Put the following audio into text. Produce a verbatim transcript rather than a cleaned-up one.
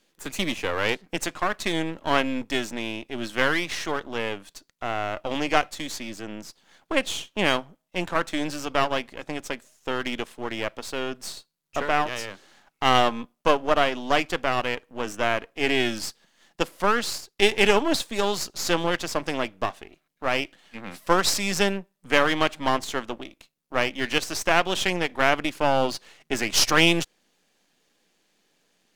It's a T V show, right? It's a cartoon on Disney. It was very short-lived. Uh, only got two seasons, which, you know, in cartoons is about, like, I think it's like thirty to forty episodes sure. about. Yeah, yeah. Um, but what I liked about it was that it is the first, it, it almost feels similar to something like Buffy, right? Mm-hmm. First season, very much Monster of the Week, right? You're just establishing that Gravity Falls is a strange